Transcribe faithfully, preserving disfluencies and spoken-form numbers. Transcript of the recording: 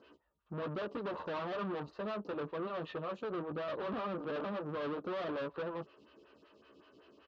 مدتی با خواهر محسنم تلفنی آشنا شده بودم، اونم از برام از رابطه و علاقه بود.